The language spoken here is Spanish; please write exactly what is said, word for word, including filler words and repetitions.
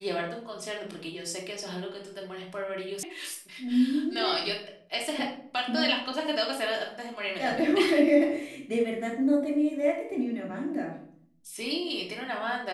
llevarte a un concierto, porque yo sé que eso es algo que tú te mueres por ver y yo sé- No, yo, esa es parte de las No, cosas que tengo que hacer antes de morirme ya te- también. de verdad no tenía idea que tenía una banda. Sí, tiene una banda.